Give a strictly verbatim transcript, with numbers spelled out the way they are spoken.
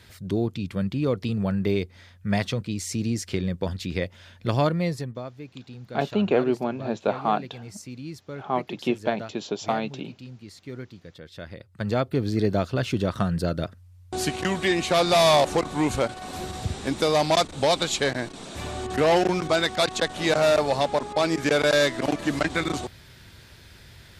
दो T twenty और तीन वनडे मैचों की सीरीज खेलने पहुंची है। लाहौर में जिम्बाब्वे की टीम का I think everyone has the heart how to give back to society. Team की सिक्योरिटी का चर्चा है। पंजाब के वजीर दाखिला शुजा खान ज़ादा। सिक्योरिटी इंशाल्लाह फुल प्रूफ है, इंतजामात बहुत अच्छे हैं। ग्राउंड मैंने कल चेक किया है, वहाँ पर पानी दे रहा है, ग्राउंड की मेंटेनेंस